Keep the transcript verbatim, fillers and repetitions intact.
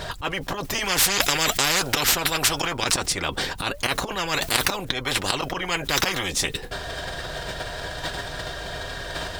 আমি প্রতি মাসে আমার আয়ের দশ শতাংশ করে বাঁচাচ্ছিলাম, আর এখন আমার অ্যাকাউন্টে বেশ ভালো পরিমাণ টাকাই রয়েছে।